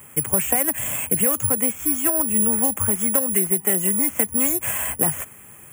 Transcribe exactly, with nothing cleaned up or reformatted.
prochaine. Et puis autre décision du nouveau président des États-Unis cette nuit, la